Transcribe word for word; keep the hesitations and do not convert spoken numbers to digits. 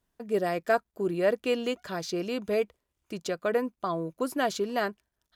गिरायकाक courier केल्ली खाशेली भेट तिचेकडेन पावूंकुच नाशिल्ल्यान